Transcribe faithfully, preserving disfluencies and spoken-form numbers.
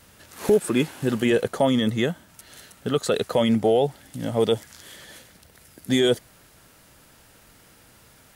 Hopefully there'll be a coin in here. It looks like a coin ball, you know how the the earth